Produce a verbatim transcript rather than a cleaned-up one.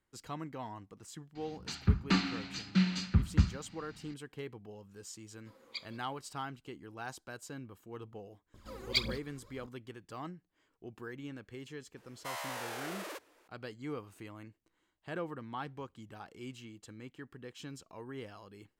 has come and gone, but the Super Bowl is quickly approaching. We've seen just what our teams are capable of this season, and now it's time to get your last bets in before the bowl. Will the Ravens be able to get it done? Will Brady and the Patriots get themselves another ring? I bet you have a feeling. Head over to my bookie dot a g to make your predictions a reality.